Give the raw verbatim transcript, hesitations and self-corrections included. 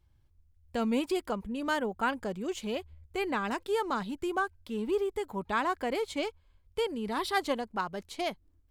તમે જે કંપનીમાં રોકાણ કર્યું છે તે નાણાકીય માહિતીમાં કેવી રીતે ગોટાળા કરે છે, તે નિરાશાજનક બાબત છે.